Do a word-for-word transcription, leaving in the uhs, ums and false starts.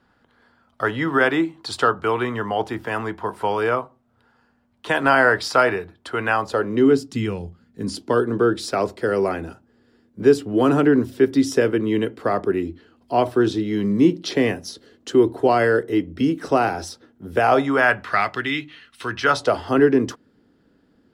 Are you ready to start building your multifamily portfolio? Kent and I are excited to announce our newest deal in Spartanburg, South Carolina. This one hundred fifty-seven unit property offers a unique chance to acquire a B-class value-add property for just one hundred twenty.